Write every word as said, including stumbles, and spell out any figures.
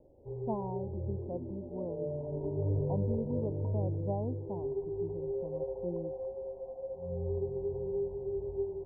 sighed as he said these words, and Beauty would tread very fast as he was so much grieved.